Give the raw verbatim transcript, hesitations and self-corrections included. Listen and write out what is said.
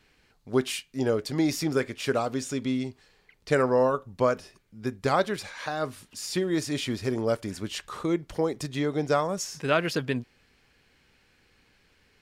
which, you know, to me seems like it should obviously be Tanner Roark, but the Dodgers have serious issues hitting lefties, which could point to Gio Gonzalez. The Dodgers have been